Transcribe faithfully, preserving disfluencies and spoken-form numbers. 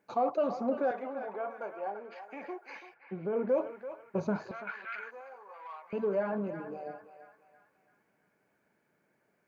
خالطة ممكن اجيبه مجمد يعني. البرجر بسخنه واعمله يعني ال-